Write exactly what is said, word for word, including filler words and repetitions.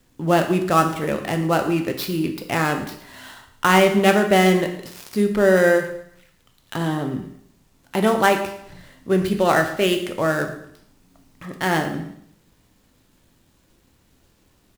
what we've gone through and what we've achieved. And I've never been super, um, I don't like when people are fake or, um,